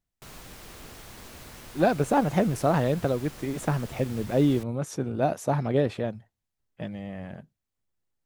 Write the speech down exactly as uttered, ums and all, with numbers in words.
لا بس احمد حلمي صراحه، يعني انت لو جبت ايه احمد حلمي باي ممثل، لا صح ما جاش يعني. يعني